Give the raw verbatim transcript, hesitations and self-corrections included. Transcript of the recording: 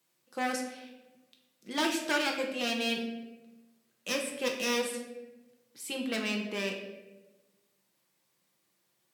La historia que tienen es que es simplemente